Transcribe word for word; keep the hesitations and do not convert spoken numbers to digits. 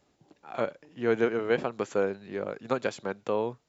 uh you're the you're a very fun person you're you're not judgemental